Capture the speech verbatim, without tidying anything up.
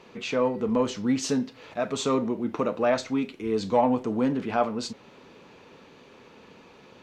show. The most recent episode, what we put up last week, is Gone with the Wind, if you haven't listened.